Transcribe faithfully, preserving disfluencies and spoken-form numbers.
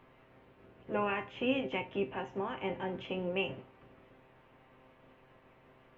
Loh Ah Chee Jacki Passmore and Ng Chee Meng